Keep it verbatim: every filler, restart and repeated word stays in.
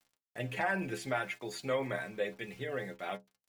And can this magical snowman they've been hearing about